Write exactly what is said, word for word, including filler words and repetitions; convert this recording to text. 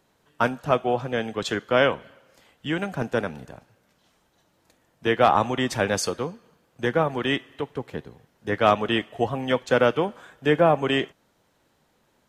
않다고 하는 것일까요? 이유는 간단합니다. 내가 아무리 잘났어도, 내가 아무리 똑똑해도, 내가 아무리 고학력자라도, 내가 아무리